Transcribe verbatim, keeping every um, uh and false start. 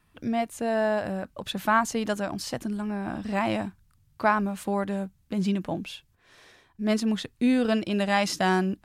met uh, observatie dat er ontzettend lange rijen kwamen voor de benzinepomps. Mensen moesten uren in de rij staan